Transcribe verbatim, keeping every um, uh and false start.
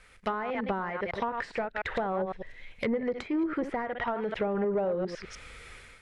By and by the clock struck twelve, and then the two who sat upon the throne arose.